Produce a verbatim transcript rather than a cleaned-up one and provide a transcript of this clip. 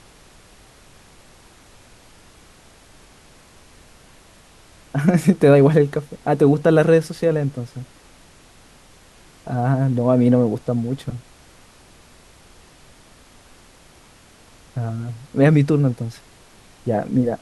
Te da igual el café. Ah, ¿te gustan las redes sociales entonces? Ah, no, a mí no me gustan mucho. Ah, es mi turno entonces. Ya, mira.